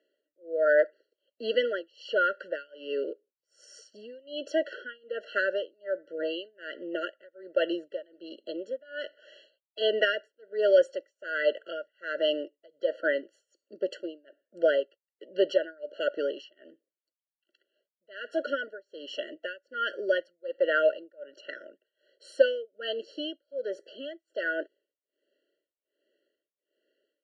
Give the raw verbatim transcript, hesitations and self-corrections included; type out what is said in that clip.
or even like shock value, you need to kind of have it in your brain that not everybody's going to be into that. And that's the realistic side of having a difference between the, like the general population. That's a conversation. That's not let's whip it out and go to town. So when he pulled his pants down,